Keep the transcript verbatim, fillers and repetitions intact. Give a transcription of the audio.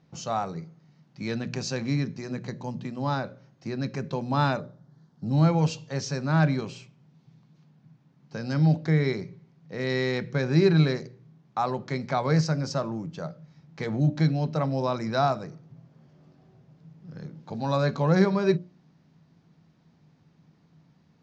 sale. Tiene que seguir, tiene que continuar, tiene que tomar nuevos escenarios. Tenemos que eh, pedirle a los que encabezan esa lucha que busquen otras modalidades, eh, como la del Colegio Médico.